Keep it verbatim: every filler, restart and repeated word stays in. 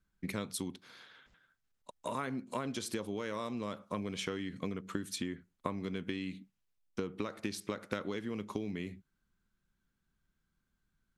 cancelled. I'm I'm just the other way. I'm like, I'm going to show you. I'm going to prove to you. I'm going to be the black this, black that, whatever you want to call me.